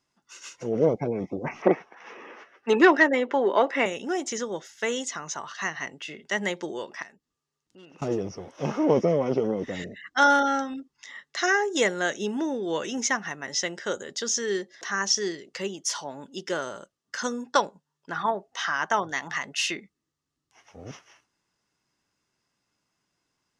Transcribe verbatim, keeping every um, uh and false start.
我没有看那一部。你没有看那一部 ？OK， 因为其实我非常少看韩剧，但那一部我有看。嗯，他演什么？我真的完全没有概念。嗯，他演了一幕我印象还蛮深刻的，就是他是可以从一个坑洞，然后爬到南韩去。哦，